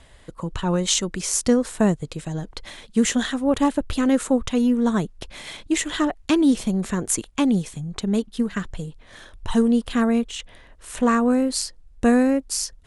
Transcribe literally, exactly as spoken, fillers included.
Vocal powers shall be still further developed. You shall have whatever pianoforte you like. You shall have anything, fancy anything to make you happy. Pony carriage, flowers, birds,